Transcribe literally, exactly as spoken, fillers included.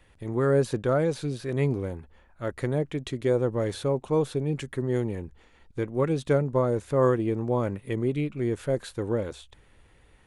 And whereas the dioceses in England are connected together by so close an intercommunion that what is done by authority in one immediately affects the rest,